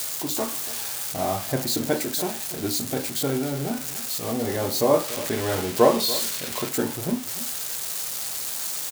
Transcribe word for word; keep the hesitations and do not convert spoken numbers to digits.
Good stuff. Uh, happy Saint Patrick's Day. It is Saint Patrick's Day today. So I'm going to go inside. I've been around with my brothers, have a quick drink with him.